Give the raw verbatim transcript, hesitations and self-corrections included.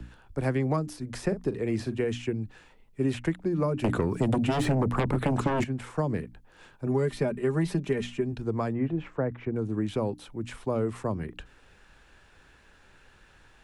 But having once accepted any suggestion, it is strictly logical in deducing the proper conclusions from it, and works out every suggestion to the minutest fraction of the results which flow from it.